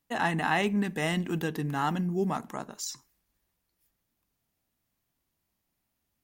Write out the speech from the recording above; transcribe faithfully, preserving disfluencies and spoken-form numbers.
eine eigene Band unter dem Namen Womack Brothers.